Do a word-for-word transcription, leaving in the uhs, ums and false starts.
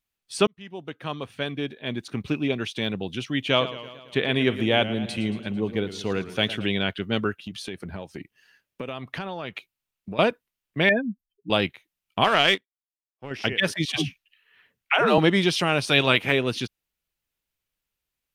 some people become offended, and it's completely understandable. Just reach out to any of the admin team, and we'll get it sorted. Thanks for being an active member. Keep safe and healthy. But I'm kind of like, what, man? Like, all right. I guess he's just, I don't know, maybe he's just trying to say, like, hey, let's just